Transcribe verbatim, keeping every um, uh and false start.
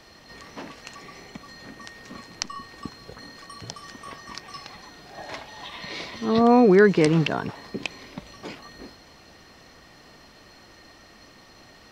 Oh, we're getting done.